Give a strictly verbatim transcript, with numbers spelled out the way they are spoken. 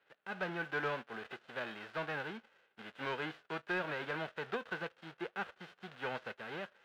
à Bagnoles-de-l'Orne pour le festival Les Andaineries. Il est humoriste, auteur, mais a également fait d'autres activités artistiques durant sa carrière.